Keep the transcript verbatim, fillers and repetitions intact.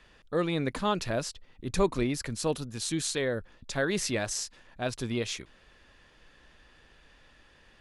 Early in the contest, Eteocles consulted the soothsayer Tiresias as to the issue.